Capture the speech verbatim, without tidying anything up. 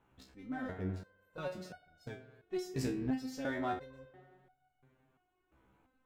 to the Americans, thirty seconds. So this isn't necessary in my opinion.